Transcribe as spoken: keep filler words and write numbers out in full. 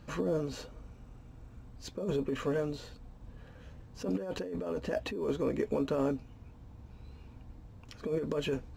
friends, supposedly friends. Someday I'll tell you about a tattoo I was going to get one time. I was going to get a bunch of